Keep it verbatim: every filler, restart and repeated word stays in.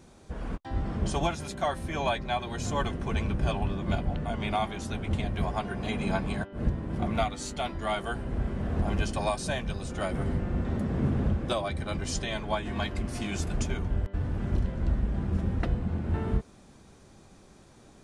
So what does this car feel like now that we're sort of putting the pedal to the metal? I mean, obviously we can't do one hundred eighty on here. I'm not a stunt driver. I'm just a Los Angeles driver. Though I could understand why you might confuse the two.